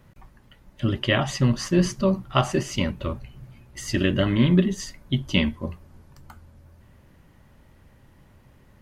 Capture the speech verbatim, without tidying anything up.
El que hace un cesto, hace ciento, si le da mimbres y tiempo.